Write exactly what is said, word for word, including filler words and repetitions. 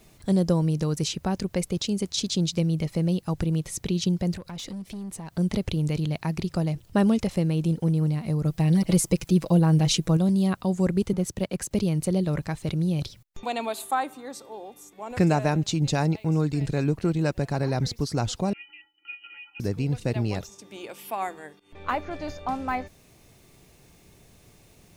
În două mii douăzeci și patru, peste cincizeci și cinci de mii de femei au primit sprijin pentru a-și înființa întreprinderile agricole. Mai multe femei din Uniunea Europeană, respectiv Olanda și Polonia, au vorbit despre experiențele lor ca fermieri. Când aveam cinci ani, unul dintre lucrurile pe care le-am spus la școală, devin fermier.